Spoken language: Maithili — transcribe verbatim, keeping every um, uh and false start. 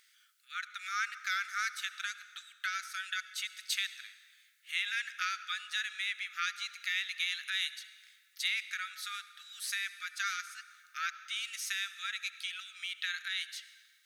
वर्तमान कान्हा क्षेत्रक दूटा संरक्षित क्षेत्र हेलन आ बंजर में विभाजित कयल गेल अछि, जे क्रमशः दू सए पचास आ तीन सए वर्ग किलोमीटर अछि।